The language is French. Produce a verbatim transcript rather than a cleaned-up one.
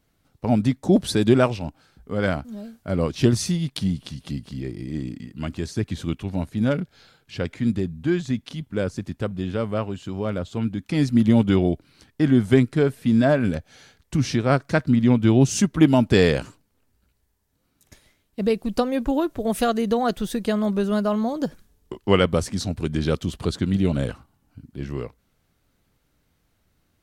Par contre, des coupes, c'est de l'argent. Voilà. Ouais. Alors, Chelsea, qui, qui, qui, qui et Manchester qui se retrouvent en finale, chacune des deux équipes, là, à cette étape déjà, va recevoir la somme de quinze millions d'euros. Et le vainqueur final touchera quatre millions d'euros supplémentaires. Eh bien, écoute, tant mieux pour eux, pourront faire des dons à tous ceux qui en ont besoin dans le monde. Voilà, parce qu'ils sont déjà tous presque millionnaires, les joueurs.